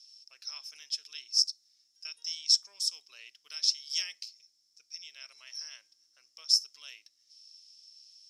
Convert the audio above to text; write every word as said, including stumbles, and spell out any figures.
like half an inch at least, that the scroll saw blade would actually yank the pinion out of my hand and bust the blade.